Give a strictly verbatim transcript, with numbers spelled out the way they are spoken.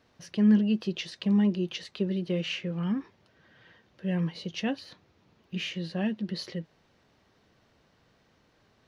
энергетически, магически вредящие вам, прямо сейчас исчезают без следа.